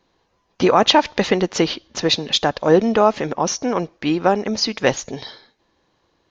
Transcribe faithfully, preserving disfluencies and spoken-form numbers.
Die Ortschaft befindet sich zwischen Stadtoldendorf im Osten und Bevern im Südwesten.